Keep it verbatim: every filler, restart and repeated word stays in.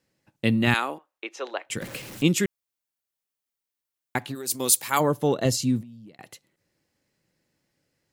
And now it's electric. Introducing Acura's most powerful S U V yet.